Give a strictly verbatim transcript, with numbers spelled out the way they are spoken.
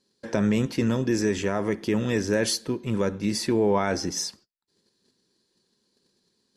Certamente não desejava que um exército invadisse o oásis.